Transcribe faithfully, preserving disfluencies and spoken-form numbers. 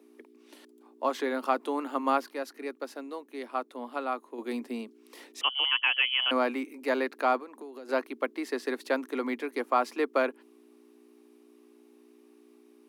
Australian खातून Hamas के अस्करियत पसंदों के हाथों हलाक हो गई थीं। वाली गैलेट कार्बन को गजा की पट्टी से सिर्फ चंद किलोमीटर के फासले पर